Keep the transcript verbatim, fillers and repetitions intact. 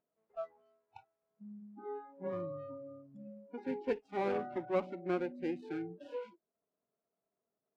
As we take time for blessed meditation,